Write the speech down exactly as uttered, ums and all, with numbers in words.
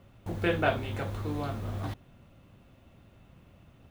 กูเป็นแบบนี้กับเพื่อน